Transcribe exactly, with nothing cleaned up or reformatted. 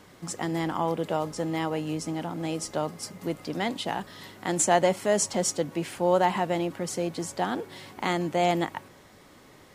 and then older dogs, and now we're using it on these dogs with dementia. And so they're first tested before they have any procedures done, and then